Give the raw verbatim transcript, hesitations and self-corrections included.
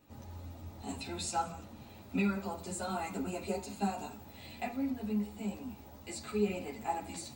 And through some miracle of design that we have yet to fathom, every living thing is created out of these